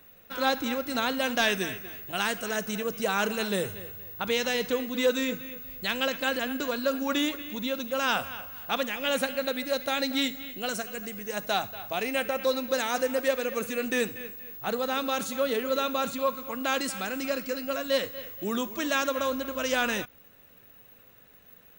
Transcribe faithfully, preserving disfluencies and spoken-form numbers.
തൊള്ളായിരത്തി ഇരുപത്തിനാലിലുണ്ടായത്, നിങ്ങൾ ആയിരത്തി തൊള്ളായിരത്തി ഇരുപത്തി ആറിലല്ലേ? അപ്പൊ ഏതാ ഏറ്റവും പുതിയത്? ഞങ്ങളെക്കാൾ രണ്ടു കൊല്ലം കൂടി പുതിയത് നിങ്ങളാ. അപ്പൊ ഞങ്ങളെ സംഘടന ബിദ്അത്താണെങ്കിൽ നിങ്ങളെ സംഘടന ബിദ്അത്താ. പറയുന്നട്ടാത്തൊന്നും ഇപ്പൊ ആദം നബിയാ വരെ പ്രസിഡന്റ്. അറുപതാം വാർഷികവും എഴുപതാം വാർഷികവും ഒക്കെ കൊണ്ടാടി സ്മരണികരക്കിയത് നിങ്ങളല്ലേ? ഉളുപ്പില്ലാതെ ഇവിടെ വന്നിട്ട് പറയാണ്